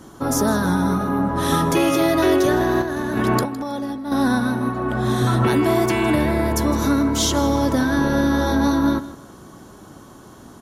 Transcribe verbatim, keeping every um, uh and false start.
دیگه نگرد دنبال من، من بدون تو هم شادم.